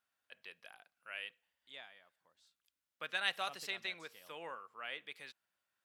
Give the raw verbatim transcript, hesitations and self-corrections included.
did that, right? Yeah, yeah, of course. But then I thought Something the same thing with scale. Thor, right? Because